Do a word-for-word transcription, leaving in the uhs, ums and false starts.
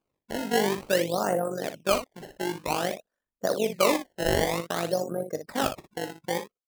I'm being so light on that dog food diet that we'll both fall if I don't make a cut.